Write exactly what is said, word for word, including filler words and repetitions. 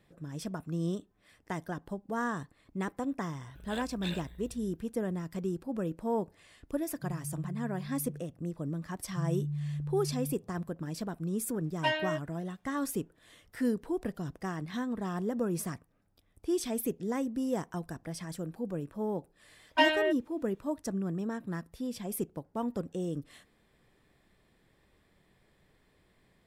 กฎหมายฉบับนี้แต่กลับพบว่านับตั้งแต่พระราชบัญญัติวิธีพิจารณาคดีผู้บริโภคพุทธศักราชสองพันห้าร้อยห้าสิบเอ็ดมีผลบังคับใช้ผู้ใช้สิทธิตามกฎหมายฉบับนี้ส่วนใหญ่กว่าร้อยละเก้าสิบคือผู้ประกอบการห้างร้านและบริษัทที่ใช้สิทธิ์ไล่เบี้ยเอากับประชาชนผู้บริโภคแล้วก็มีผู้บริโภคจำนวนไม่มากนักที่ใช้สิทธิ์ปกป้องตนเอง